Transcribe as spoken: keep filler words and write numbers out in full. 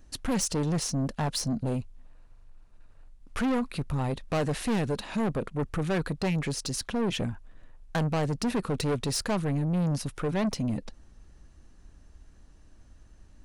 Presty listened absently. Preoccupied by the fear that Herbert would provoke a dangerous disclosure, and by the difficulty of discovering a means of preventing it,